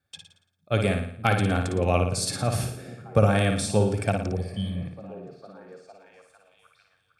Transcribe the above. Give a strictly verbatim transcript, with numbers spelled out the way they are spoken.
Again, I do not do a lot of this stuff, but I am slowly kind of working